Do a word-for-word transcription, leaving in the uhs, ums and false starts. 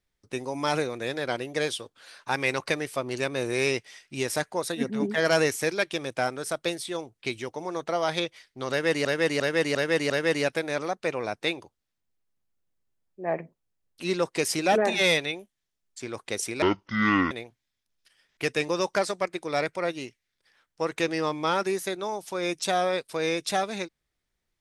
tengo más de donde generar ingresos, a menos que mi familia me dé y esas cosas, yo tengo que Ujú. agradecerle a quien me está dando esa pensión, que yo como no trabajé, no debería, debería, debería, debería, debería tenerla, pero la tengo. Claro, Y los que sí la claro. tienen, si los que sí la tienen, que tengo dos casos particulares por allí, porque mi mamá dice, no, fue Chávez, fue Chávez